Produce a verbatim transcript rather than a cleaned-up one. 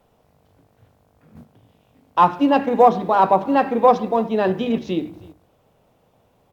Αυτήν ακριβώς, λοιπόν, από αυτήν ακριβώς λοιπόν την αντίληψη